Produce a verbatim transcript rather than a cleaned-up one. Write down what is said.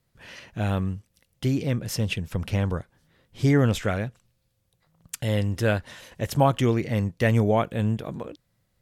um, D M Ascension from Canberra, here in Australia. And uh, it's Mike Dooley and Daniel White. And